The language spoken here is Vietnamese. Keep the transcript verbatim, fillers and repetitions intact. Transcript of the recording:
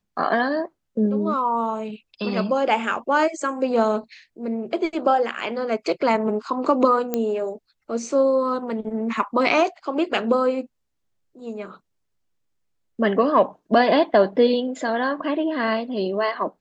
ở đó. Ừ, Đúng rồi, mình là ừ, bơi đại học ấy, xong bây giờ mình ít đi bơi lại nên là chắc là mình không có bơi nhiều. Hồi xưa mình học bơi ép, không biết bạn bơi gì nhở? mình cũng học bơi ếch đầu tiên, sau đó khóa thứ hai thì qua học